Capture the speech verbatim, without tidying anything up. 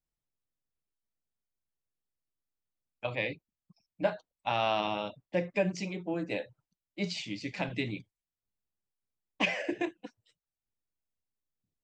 OK，那啊、呃再更进一步一点，一起去看电影。